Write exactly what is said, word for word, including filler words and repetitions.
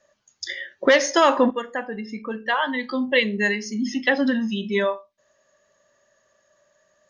Questo ha comportato difficoltà nel comprendere il significato del video.